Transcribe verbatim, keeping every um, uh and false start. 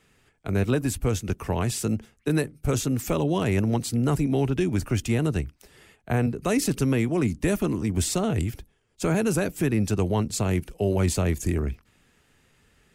and they'd led this person to Christ, and then that person fell away and wants nothing more to do with Christianity. And they said to me, well, he definitely was saved. So how does that fit into the once saved, always saved theory?